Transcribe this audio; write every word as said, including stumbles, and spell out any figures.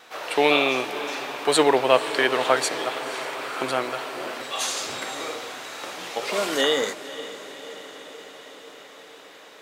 좋은 모습으로 보답드리도록 하겠습니다. 감사합니다. 어, 피났네.